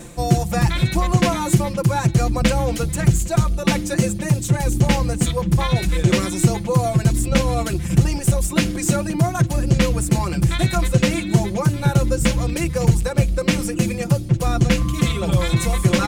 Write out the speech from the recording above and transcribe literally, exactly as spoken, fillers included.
all that. Polarized from the back of my dome. The text of the lecture is then transformed into a poem. Your rhymes are so boring, I'm snoring. Leave me so sleepy, Shirley Murdoch wouldn't know it's morning. Here comes the Negro, one out of the zoo amigos that make the music, leaving you hooked by the kilo. Talking